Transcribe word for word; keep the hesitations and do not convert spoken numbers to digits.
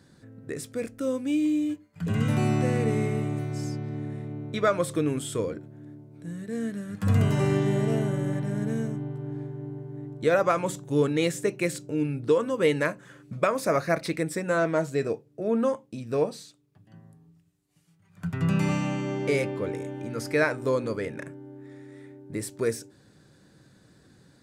despertó mi interés. Y vamos con un sol. Y ahora vamos con este que es un do novena. Vamos a bajar, chéquense, nada más dedo uno y dos. École. Y nos queda do novena. Después